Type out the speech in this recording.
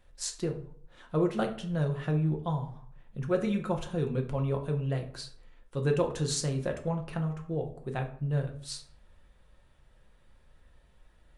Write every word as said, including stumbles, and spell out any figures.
Still, I would like to know how you are, and whether you got home upon your own legs, for the doctors say that one cannot walk without nerves."